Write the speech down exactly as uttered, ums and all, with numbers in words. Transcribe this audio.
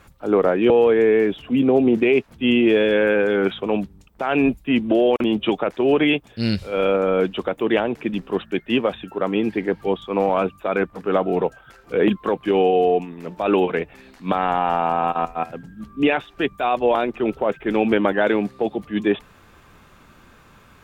Allora, io eh, sui nomi detti eh, sono tanti buoni giocatori, mm. eh, giocatori anche di prospettiva sicuramente che possono alzare il proprio lavoro, eh, il proprio mh, valore, ma mi aspettavo anche un qualche nome magari un poco più destinato